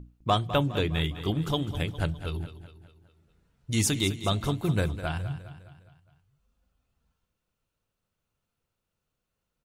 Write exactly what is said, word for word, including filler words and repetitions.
bạn trong đời này cũng không thể thành tựu. Vì sao vậy? Bạn không có nền tảng.